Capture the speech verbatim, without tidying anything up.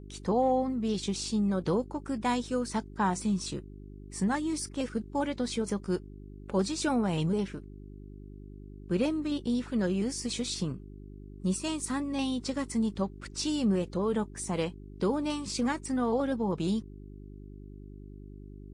キトーンビー出身の同国代表サッカー選手。砂ユスケフッポルト所属。ポジションは エムエフ。ブレンビーイーフのユース出身。にせんさんねんいちがつにトップチームへ登録され、同年しがつのオールボー ビー